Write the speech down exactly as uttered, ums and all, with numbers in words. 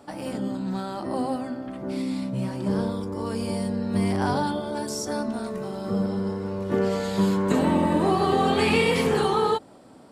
Ilma on ja jalkojemme alla sama maa.